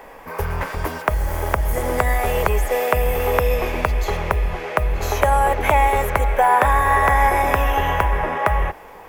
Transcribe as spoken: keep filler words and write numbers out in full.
Sharp as goodbye.